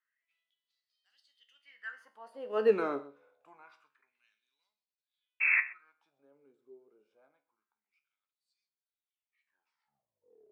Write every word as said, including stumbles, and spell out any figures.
Danas ćete čuti da li se poslednjih godina tu nešto promenilo. Reći dnevno izgovore žene koliko muškaraca.